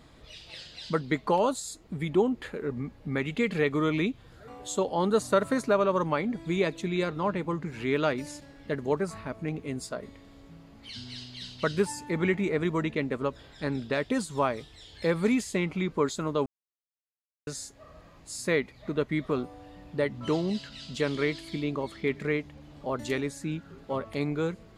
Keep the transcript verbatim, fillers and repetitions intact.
But because we don't meditate regularly, so on the surface level of our mind, we actually are not able to realize that what is happening inside. But this ability everybody can develop, and that is why every saintly person of the world has said to the people that don't generate feeling of hatred or jealousy or anger